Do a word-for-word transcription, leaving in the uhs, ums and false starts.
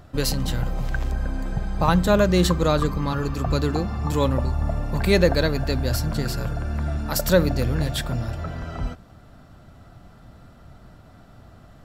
అభ్యసించాడు. పాంచాల దేశపు రాజకుమారుడు ద్రుపదుడు, ద్రోణుడు ఒకే దగ్గర విద్యాభ్యాసం చేశారు. అస్త్ర విద్యలు నేర్చుకున్నారు.